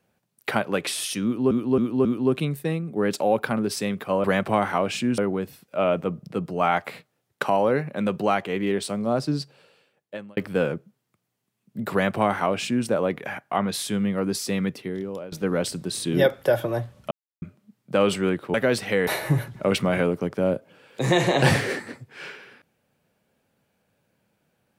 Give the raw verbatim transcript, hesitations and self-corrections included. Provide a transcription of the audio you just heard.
kind of like suit look, look, look, looking thing where it's all kind of the same color. Grandpa house shoes with uh, the the black collar and the black aviator sunglasses, and like the grandpa house shoes that like I'm assuming are the same material as the rest of the suit. Yep, definitely. Um, that was really cool. That guy's hair. I wish my hair looked like that.